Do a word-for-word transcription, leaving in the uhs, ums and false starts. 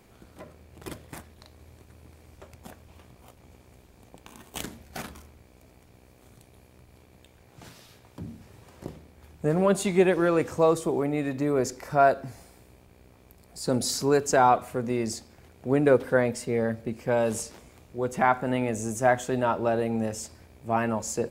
Then once you get it really close, what we need to do is cut some slits out for these window cranks here, because what's happening is it's actually not letting this vinyl sit